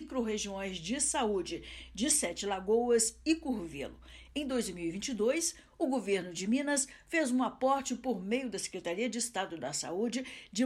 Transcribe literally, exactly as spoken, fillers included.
micro-regiões de saúde de Sete Lagoas e Curvelo. Em dois mil e vinte e dois, o governo de Minas fez um aporte por meio da Secretaria de Estado da Saúde de